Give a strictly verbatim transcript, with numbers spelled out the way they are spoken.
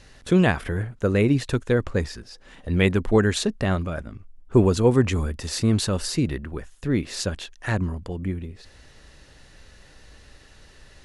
Soon after, the ladies took their places, and made the porter sit down by them, who was overjoyed to see himself seated with three such admirable beauties.